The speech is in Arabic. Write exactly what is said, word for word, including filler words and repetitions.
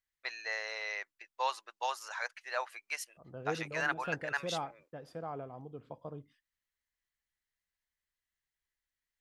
بال بتبوظ بتبوظ حاجات كتير قوي في الجسم. ده غير عشان ان كده هو انا بقول مثلا لك انا مش تاثير تاثير على العمود الفقري.